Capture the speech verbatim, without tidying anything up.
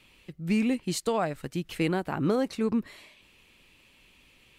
vilde historier for de kvinder, der er med i klubben.